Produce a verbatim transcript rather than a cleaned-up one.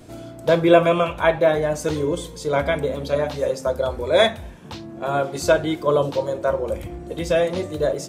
Dan bila memang ada yang serius, silakan D M saya via Instagram boleh, uh, bisa di kolom komentar boleh. Jadi saya ini tidak isi